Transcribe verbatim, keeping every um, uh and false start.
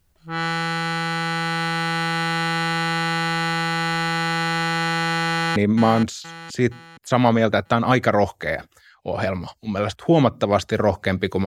Niin mä oon siitä samaa mieltä, että tämä on aika rohkea ohjelma. Mun mielestä huomattavasti rohkeampi kuin